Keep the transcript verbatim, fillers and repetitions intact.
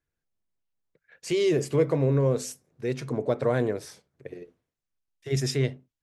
Sí, estuve como unos, de hecho, como cuatro años. Eh, sí, sí, sí.